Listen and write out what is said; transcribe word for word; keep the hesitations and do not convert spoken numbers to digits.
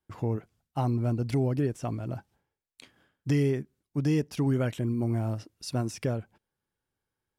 människor använder droger i ett samhälle. Det, och det tror ju verkligen många svenskar